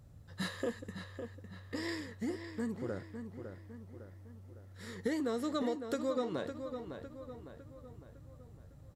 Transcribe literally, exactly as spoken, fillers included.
え、何これ、何これ、何これ、え、謎が全く分かんない。